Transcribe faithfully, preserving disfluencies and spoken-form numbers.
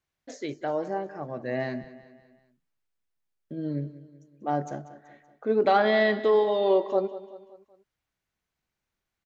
할 수 있다고 생각하거든. 음, 맞아. 그리고 나는 또 건